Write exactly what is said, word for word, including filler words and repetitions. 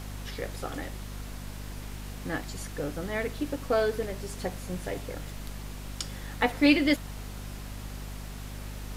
strips on it. And that just goes on there to keep it closed, and it just tucks inside here. I've created this